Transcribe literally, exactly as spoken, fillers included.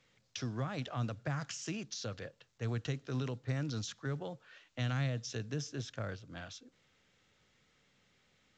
to write on the back seats of it. They would take the little pens and scribble. And I had said, this, this car is massive.